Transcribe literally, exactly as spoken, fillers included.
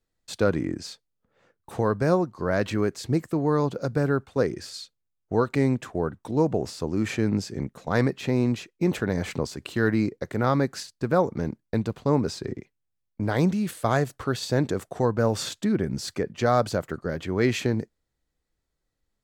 Studies. Korbel graduates make the world a better place, working toward global solutions in climate change, international security, economics, development, and diplomacy. ninety-five percent of Korbel students get jobs after graduation,